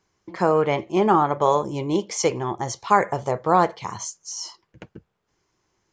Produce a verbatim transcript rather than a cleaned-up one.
encode an inaudible unique signal as part of their broadcasts.